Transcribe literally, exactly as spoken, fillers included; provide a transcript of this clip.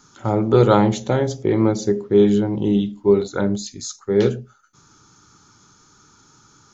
Albert Einstein's famous equation E equals mc squared.